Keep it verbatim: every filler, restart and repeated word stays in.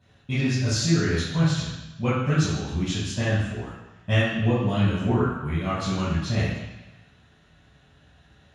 It is a serious question what principles we should stand for and what line of work we ought to undertake.